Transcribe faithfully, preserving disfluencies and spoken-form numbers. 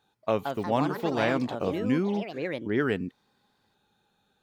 of, of the wonderful land, land of New Rearend.